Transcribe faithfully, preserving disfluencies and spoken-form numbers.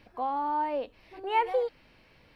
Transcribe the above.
ก้อยเนี่ยพี่